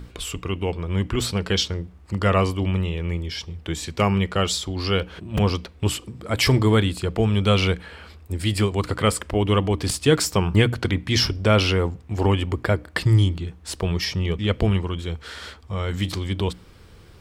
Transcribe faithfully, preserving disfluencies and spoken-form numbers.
супер удобно. Ну и плюс она, конечно, гораздо умнее нынешней. То есть и там, мне кажется, уже может... Ну, о чем говорить? Я помню даже... Видел вот как раз по поводу работы с текстом. Некоторые пишут даже вроде бы как книги с помощью нее. Я помню, вроде видел видос